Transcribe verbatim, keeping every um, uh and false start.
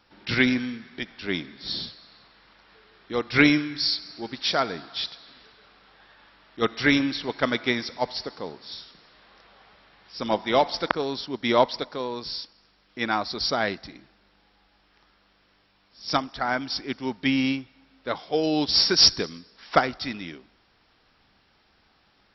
Dream big dreams. Your dreams will be challenged. Your dreams will come against obstacles. Some of the obstacles will be obstacles in our society. Sometimes it will be the whole system fighting you.